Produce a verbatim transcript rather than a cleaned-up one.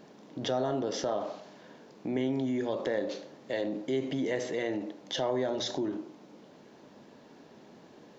Jalan Besar, Meng Yew Hotel, and A P S N Chaoyang School.